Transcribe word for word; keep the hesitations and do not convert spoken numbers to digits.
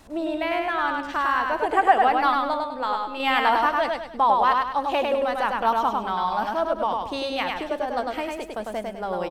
มีแน่นอนค่ะก็คือถ้าเกิดว่าน้องลงบล็อกเนี่ยแล้วถ้าเกิดบอกว่าโอเคดูมาจากบล็อกของน้องแล้วถ้าเกิดบอกพี่เนี่ยพี่ก็จะลดให้ สิบเปอร์เซ็นต์ เลย